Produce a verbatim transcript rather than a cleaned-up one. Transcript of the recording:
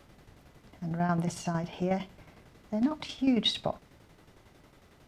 And around this side here, they're not huge spots.